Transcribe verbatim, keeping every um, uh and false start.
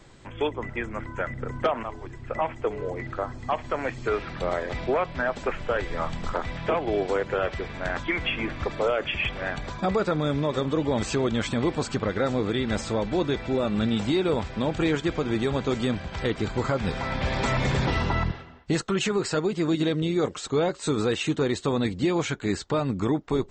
создан бизнес-центр. Там находится автомойка, автомастерская, платная автостоянка, столовая трапезная, химчистка, прачечная. Об этом и многом другом в сегодняшнем выпуске программы «Время свободы. План на неделю». Но прежде подведем итоги этих выходных. Из ключевых событий выделим нью-йоркскую акцию в защиту арестованных девушек и испан-группы